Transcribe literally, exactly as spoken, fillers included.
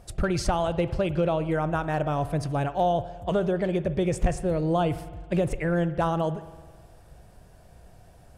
It's pretty solid. They played good all year. I'm not mad at my offensive line at all, although they're going to get the biggest test of their life against Aaron Donald